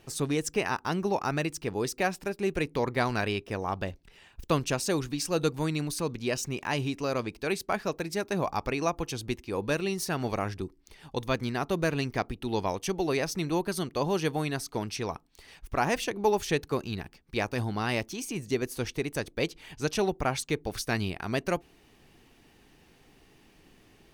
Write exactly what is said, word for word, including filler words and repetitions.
Sovietské a anglo-americké vojská stretli pri Torgau na rieke Labe. V tom čase už výsledok vojny musel byť jasný aj Hitlerovi, ktorý spáchal tridsiateho apríla počas bitky o Berlín samovraždu. O dva dní na to Berlín kapituloval, čo bolo jasným dôkazom toho, že vojna skončila. V Prahe však bolo všetko inak. piateho mája tisícdeväťstoštyridsaťpäť začalo pražské povstanie a metro